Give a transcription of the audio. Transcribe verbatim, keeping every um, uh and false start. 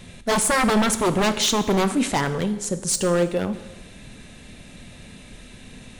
"They say there must be a black sheep in every family," said the Story Girl.